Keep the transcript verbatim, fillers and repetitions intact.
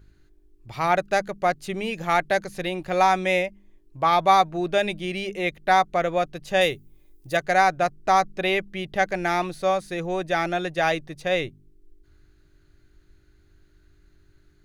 भारतक पच्छिमी घाटक श्रृङ्खलामे बाबा बुदन गिरि एकटा पर्वत छै जकरा दत्तात्रेय पीठक नामसँ सेहो जानल जाइत छै।